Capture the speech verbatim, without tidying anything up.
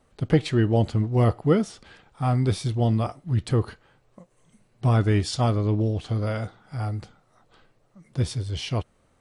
the picture we want to work with, and this is one that we took by the side of the water there, and this is a shot